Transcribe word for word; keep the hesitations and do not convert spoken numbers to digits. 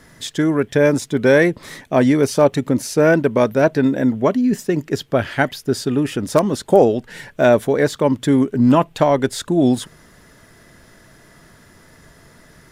two returns today. Are you, S A T U, concerned about that? And, and what do you think is perhaps the solution? Some has called uh, for Eskom to not target schools